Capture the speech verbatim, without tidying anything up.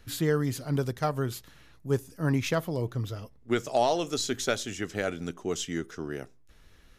series Under the Covers with Ernie Sheffalo comes out. With all of the successes you've had in the course of your career,